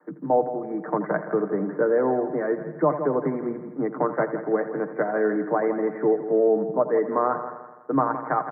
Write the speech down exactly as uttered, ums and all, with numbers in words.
multiple year contract sort of thing. So they're all, you know, Josh Phillippe, we you know, contracted for Western Australia and he played in their short form, like their March, the March Cup